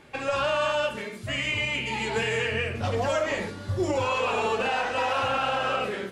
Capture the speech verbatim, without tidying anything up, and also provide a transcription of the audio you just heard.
Loving feeling. Whoa, that